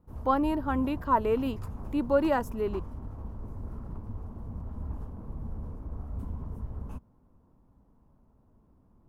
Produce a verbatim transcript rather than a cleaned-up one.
पनीर हंडी खालेली ती बरी आसलेली.